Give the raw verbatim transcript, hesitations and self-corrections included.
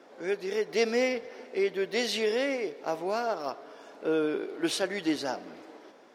je dirais, d'aimer et de désirer avoir euh, le salut des âmes.